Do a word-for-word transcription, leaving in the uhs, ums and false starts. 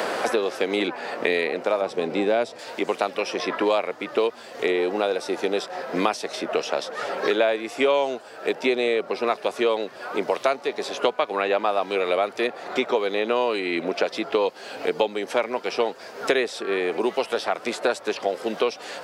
Más de doce mil eh, entradas vendidas y por tanto se sitúa, repito, eh, una de las ediciones más exitosas. Eh, la edición eh, tiene pues una actuación importante que se estopa con una llamada muy relevante, Kiko Veneno y Muchachito eh, Bombo Inferno, que son tres eh, grupos, tres artistas, tres conjuntos